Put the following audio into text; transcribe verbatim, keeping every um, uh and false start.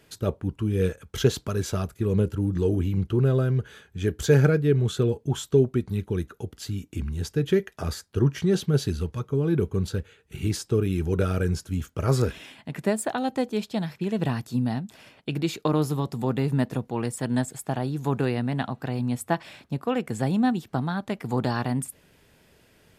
Sta putuje přes padesát kilometrů dlouhým tunelem, že přehradě muselo ustoupit několik obcí i městeček a stručně jsme si zopakovali dokonce historii vodárenství v Praze. K té se ale teď ještě na chvíli vrátíme. I když o rozvod vody v metropoli se dnes starají vodojemy na okraji města, několik zajímavých památek vodárenství